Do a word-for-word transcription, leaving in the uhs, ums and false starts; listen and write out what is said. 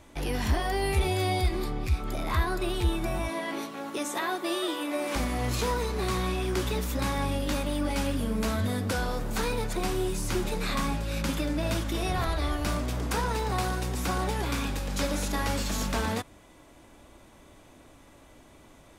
You're hurting, then I'll be there. Yes, I'll be there. You and I, we can fly anywhere you wanna go. Find a place we can hide, we can make it on our own. Go along for the ride, till the stars just follow.